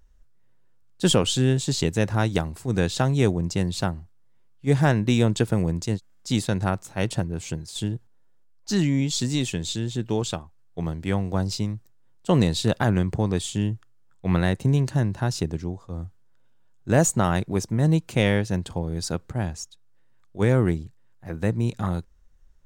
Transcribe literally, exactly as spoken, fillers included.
这首诗是写在他养父的商业文件上，约翰利用这份文件计算他财产的损失。至于实际损失是多少，我们不用关心，重点是爱伦坡的诗。我们来听听看他写的如何。 Last night with many cares and toils oppressed, weary, I laid me on a